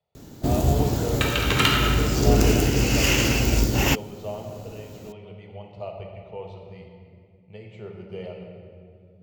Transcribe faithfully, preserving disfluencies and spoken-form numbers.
Uh, what was the, the topic was on today? It's really going to be one topic because of the nature of the day.